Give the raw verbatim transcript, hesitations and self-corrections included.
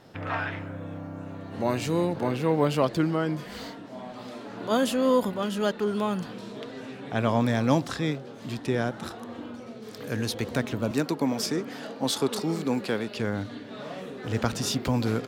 Bonjour, bonjour, bonjour à tout le monde. Bonjour, bonjour à tout le monde. Alors on est à l'entrée du théâtre. Le spectacle va bientôt commencer. On se retrouve donc avec euh, les participants de